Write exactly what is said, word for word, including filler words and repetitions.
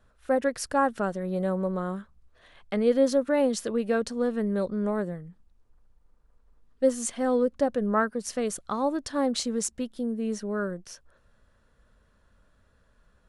Frederick's godfather, you know, Mamma. And it is arranged that we go to live in Milton Northern." Missus Hale looked up in Margaret's face all the time she was speaking these words.